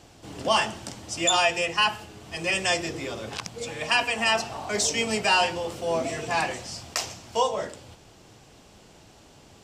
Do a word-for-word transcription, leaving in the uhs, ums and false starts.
One. See how I did half, and then I did the other half. So your half and halves are extremely valuable for your patterns. Footwork.